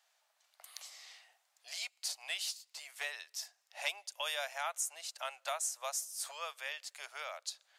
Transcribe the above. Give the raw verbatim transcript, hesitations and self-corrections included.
Liebt nicht die Welt, hängt euer Herz nicht an das, was zur Welt gehört.